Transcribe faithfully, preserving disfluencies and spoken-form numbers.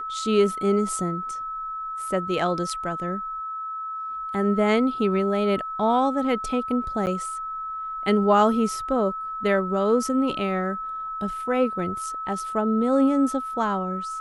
she is innocent," said the eldest brother. And then he related all that had taken place, and while he spoke, there rose in the air a fragrance as from millions of flowers.